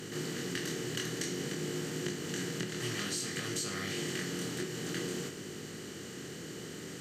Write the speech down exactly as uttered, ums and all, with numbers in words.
Hang on a second, I'm sorry.